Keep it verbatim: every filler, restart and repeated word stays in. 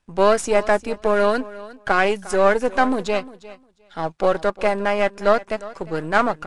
बस येता ती पळोवन काळीज जड जाता म्हजें. हांव परतो केन्ना येतलों तें खबर ना म्हाका.